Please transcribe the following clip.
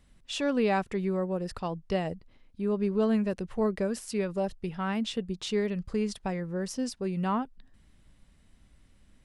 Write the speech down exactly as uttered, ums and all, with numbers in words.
Surely after you are what is called dead, you will be willing that the poor ghosts you have left behind should be cheered and pleased by your verses, will you not?